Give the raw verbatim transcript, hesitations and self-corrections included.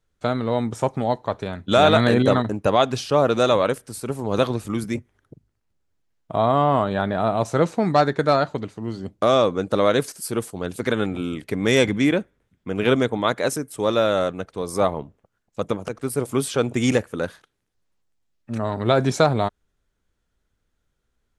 فاهم اللي هو انبساط مؤقت يعني لا يعني انا لا، ايه انت اللي انا. انت بعد الشهر ده لو عرفت تصرفهم هتاخد الفلوس دي. اه يعني اصرفهم بعد كده اخد الفلوس دي. اه انت لو عرفت تصرفهم، يعني الفكره ان الكميه كبيره من غير ما يكون معاك اسيتس ولا انك توزعهم، فانت محتاج تصرف فلوس عشان تجيلك في الاخر. اه لا دي سهلة.